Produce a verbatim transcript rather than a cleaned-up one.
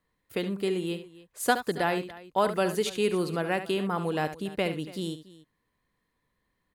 Film کے لیے سخت ڈائٹ اور ورزش کے روزمرہ کے معمولات کی پیروی کی۔